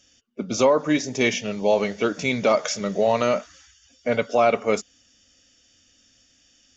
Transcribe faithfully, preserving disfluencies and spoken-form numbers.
The bizarre presentation involving thirteen ducks, an iguana, and a platypus